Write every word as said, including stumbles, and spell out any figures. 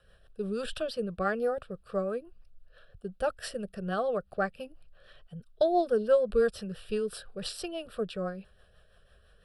The roosters in the barnyard were crowing, the ducks in the canal were quacking, and all the little birds in the fields were singing for joy.